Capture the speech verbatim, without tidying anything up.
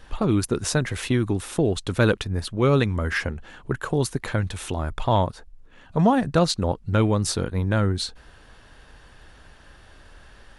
Suppose that the centrifugal force developed in this whirling motion would cause the cone to fly apart, and why it does not, no one certainly knows.